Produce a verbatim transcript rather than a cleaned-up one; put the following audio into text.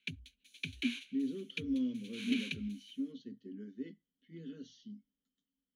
Les autres membres de la commission s'étaient levés, puis rassis.